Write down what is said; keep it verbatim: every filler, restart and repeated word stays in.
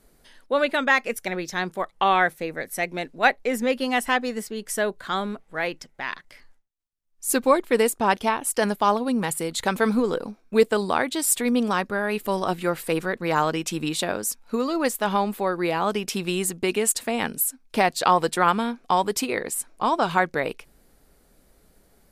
When we come back, it's going to be time for our favorite segment, What is Making Us Happy This Week? So come right back. Support for this podcast and the following message come from Hulu. With the largest streaming library full of your favorite reality T V shows, Hulu is the home for reality T V's biggest fans. Catch all the drama, all the tears, all the heartbreak.